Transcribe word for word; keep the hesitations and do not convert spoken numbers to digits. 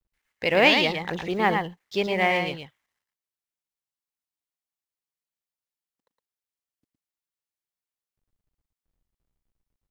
Pero ella, al final, ¿quién era ella?